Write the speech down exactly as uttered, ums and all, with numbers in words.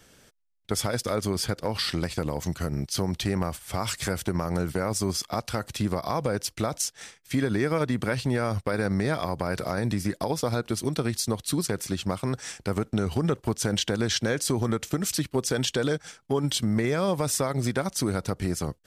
Das heißt also, es hätte auch schlechter laufen können. Zum Thema Fachkräftemangel versus attraktiver Arbeitsplatz. Viele Lehrer, die brechen ja bei der Mehrarbeit ein, die sie außerhalb des Unterrichts noch zusätzlich machen. Da wird eine hundert Prozent Stelle schnell zur hundertfünfzig Prozent Stelle und mehr. Was sagen Sie dazu, Herr Tapeser?